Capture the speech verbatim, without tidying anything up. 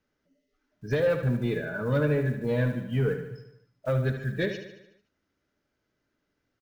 Zaya Pandita eliminated the ambiguities of the tradition